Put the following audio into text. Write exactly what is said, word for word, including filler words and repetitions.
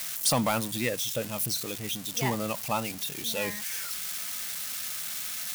some brands obviously yeah just don't have physical locations at all, yeah. and they're not planning to. So. Yeah.